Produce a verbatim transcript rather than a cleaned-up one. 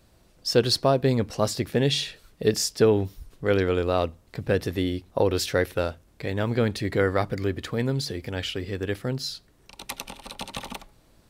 So despite being a plastic finish, it's still really, really loud compared to the older Strafe there. Okay, now I'm going to go rapidly between them so you can actually hear the difference.